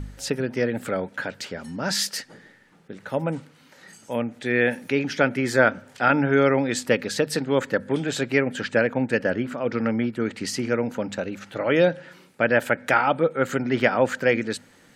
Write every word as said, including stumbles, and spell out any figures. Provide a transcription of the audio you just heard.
Sekretärin Frau Katja Mast. Willkommen. Und äh, Gegenstand dieser Anhörung ist der Gesetzentwurf der Bundesregierung zur Stärkung der Tarifautonomie durch die Sicherung von Tariftreue bei der Vergabe öffentlicher Aufträge des